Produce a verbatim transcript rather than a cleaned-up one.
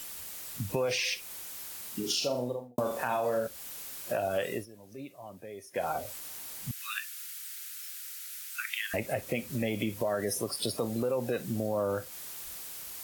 Busch is shown a little more power, uh, is an elite on-base guy. But again, I, I think maybe Vargas looks just a little bit more